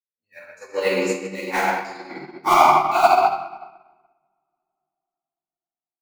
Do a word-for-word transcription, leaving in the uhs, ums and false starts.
you know, delays that they have to uh, uh,